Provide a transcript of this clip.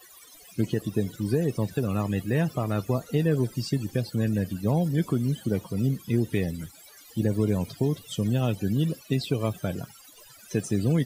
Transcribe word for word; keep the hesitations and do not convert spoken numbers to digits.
Le capitaine Touzet est entré dans l'armée de l'air par la voie élève-officier du personnel navigant, mieux connu sous l'acronyme E O P N. Il a volé entre autres sur Mirage deux mille et sur Rafale. Cette saison, il